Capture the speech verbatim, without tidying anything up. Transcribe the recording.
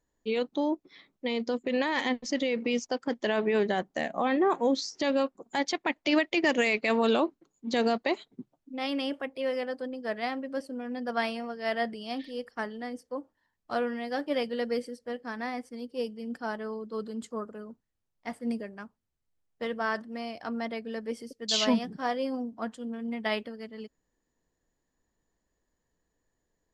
ये तो, नहीं तो फिर ना ऐसे रेबीज का खतरा भी हो जाता है। और ना उस जगह को- अच्छा, पट्टी वट्टी कर रहे हैं क्या वो लोग जगह पे? नहीं नहीं, पट्टी वगैरह तो नहीं कर रहे हैं अभी, बस उन्होंने दवाइयां वगैरह दी हैं कि ये खा लेना इसको। और उन्होंने कहा कि रेगुलर बेसिस पर खाना है, ऐसे नहीं कि एक दिन खा रहे हो दो दिन छोड़ रहे हो, ऐसे नहीं करना। फिर बाद में अब मैं रेगुलर बेसिस पे अच्छा। दवाइयां खा रही हूँ, और जो उन्होंने डाइट वगैरह